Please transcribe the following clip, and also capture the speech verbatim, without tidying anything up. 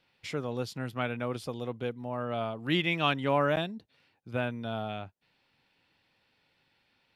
I'm sure the listeners might have noticed a little bit more uh, reading on your end than uh,